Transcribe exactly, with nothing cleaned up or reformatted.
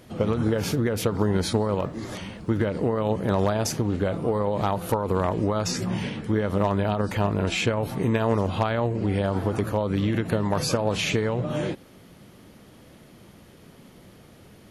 But we got we got to start bringing the soil up. We've got oil in Alaska. We've got oil out farther out west. We have it on the Outer Continental Shelf. And now in Ohio, we have what they call the Utica and Marcellus Shale.